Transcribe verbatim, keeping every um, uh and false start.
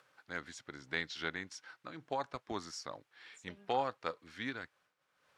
né, vice-presidentes, gerentes, não importa a posição, Sim. importa vir aqui